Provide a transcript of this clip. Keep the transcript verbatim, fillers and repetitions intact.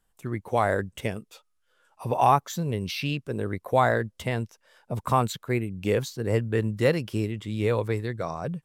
the required tenth of oxen and sheep, and the required tenth of consecrated gifts that had been dedicated to Yehovah their God,